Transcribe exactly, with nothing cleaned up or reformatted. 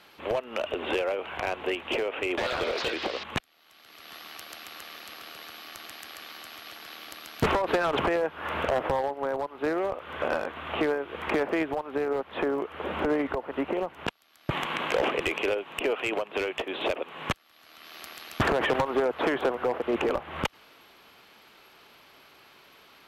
one zero and the Q F E one zero two seven. fourteen atmosphere uh, for runway one zero, uh, Q, Q F E is one zero two three, Golf India Kilo. Golf India Kilo, Q F E one zero two seven. Correction, one zero two seven, Golf India Kilo.